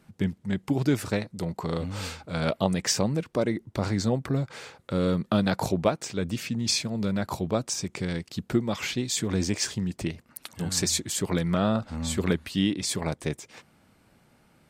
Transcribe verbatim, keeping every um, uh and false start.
mais, mais pour de vrai. Donc, euh, mmh. euh, en Alexander, par, par exemple, euh, un acrobate, la définition d'un acrobate, c'est que, qu'il peut marcher sur les extrémités. Donc, mmh. c'est sur, sur les mains, mmh. sur les pieds et sur la tête.